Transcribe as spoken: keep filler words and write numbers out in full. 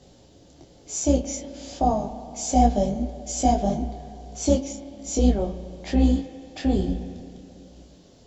six four seven seven six zero three three.